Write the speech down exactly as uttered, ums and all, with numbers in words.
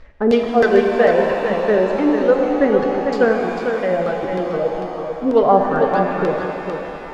An equally fair says any little thing that serves the scale of the envelope, you will offer it on foot.